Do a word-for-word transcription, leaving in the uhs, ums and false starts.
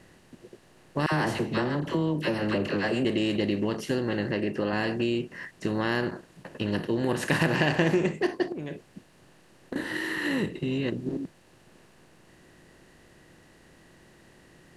Wah, asik banget tuh, pengen balik lagi jadi jadi bocil main kayak gitu lagi. Cuman inget umur sekarang. Ingat. Iya.